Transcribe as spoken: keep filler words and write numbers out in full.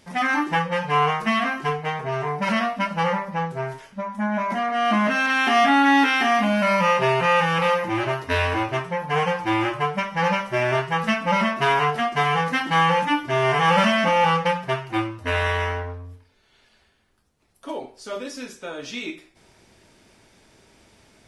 Cool. So this is the jig.